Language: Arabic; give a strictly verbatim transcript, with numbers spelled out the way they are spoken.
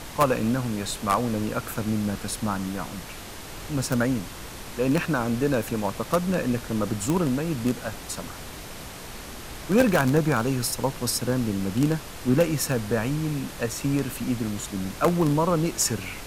قال إنهم يسمعونني أكثر مما تسمعني يا عمر. هم سامعين، لأن إحنا عندنا في معتقدنا إنك لما بتزور الميت بيبقى سمع. ويرجع النبي عليه الصلاة والسلام للمدينة ويلاقي سبعين أسير في إيد المسلمين. أول مرة نأسر